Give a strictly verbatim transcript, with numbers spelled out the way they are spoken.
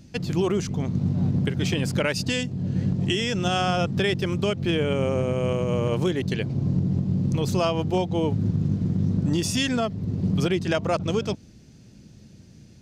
Тяглую ручку переключения скоростей, и на третьем допе вылетели. Но, слава богу, не сильно. Зритель обратно вытолкнул.